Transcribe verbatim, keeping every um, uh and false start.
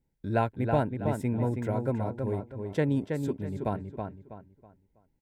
ꯂꯥꯈ ꯅꯤꯄꯥꯟ ꯂꯤꯁꯤꯡ ꯃꯧꯗ꯭ꯔꯥꯒ ꯃꯥꯊꯣꯏ ꯆꯅꯤ ꯁꯨꯞꯅ ꯅꯤꯄꯥꯟ